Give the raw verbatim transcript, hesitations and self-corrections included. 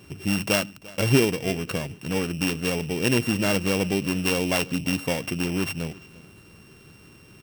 he's got a hill to overcome in order to be available. And if he's not available, then they'll likely default to the original